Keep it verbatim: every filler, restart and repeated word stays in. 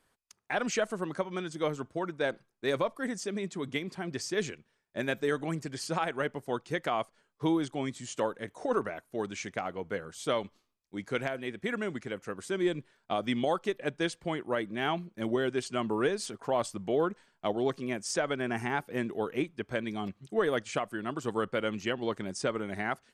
Adam Schefter from a couple minutes ago has reported that they have upgraded Simeon to a game-time decision and that they are going to decide right before kickoff who is going to start at quarterback for the Chicago Bears. So we could have Nathan Peterman. We could have Trevor Siemian. Uh, the market at this point right now and where this number is across the board, uh, we're looking at seven and a half and or eight, depending on where you like to shop for your numbers. Over at BetMGM, we're looking at seven and a half.